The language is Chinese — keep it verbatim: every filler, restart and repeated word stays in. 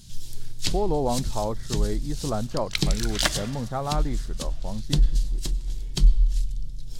波罗王朝是为伊斯兰教传入前孟加拉历史的黄金时期。